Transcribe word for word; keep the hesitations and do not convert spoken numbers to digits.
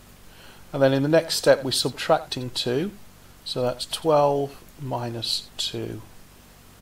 And then in the next step we're subtracting two, so that's twelve minus two.